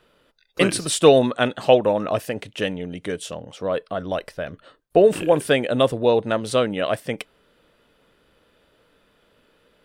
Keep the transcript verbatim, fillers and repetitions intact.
Please. Into the Storm and Hold On, I think, are genuinely good songs, right? I like them. Born for yeah. One Thing, Another World, and Amazonia, I think